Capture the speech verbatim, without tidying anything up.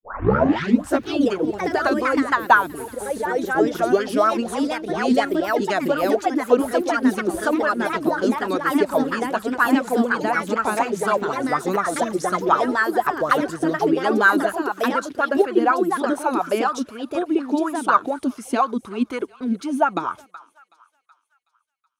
Sabia, o tamanho João, João, William, Gabriel e Gabriel foram detidos em São Bernardo do Campo, na Bacia Paulista, e na comunidade de Paraisópolis, na zona sul de São Paulo. Após a prisão de William Maza, a deputada federal Duda Salabert publicou em sua conta oficial do Twitter um desabafo.